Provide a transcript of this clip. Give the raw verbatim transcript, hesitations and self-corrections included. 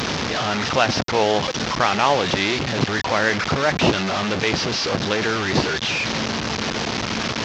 on classical chronology has required correction on the basis of later research.